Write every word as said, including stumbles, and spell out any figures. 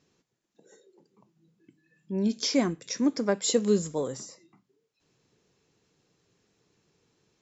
ничем почему ты вообще вызвалась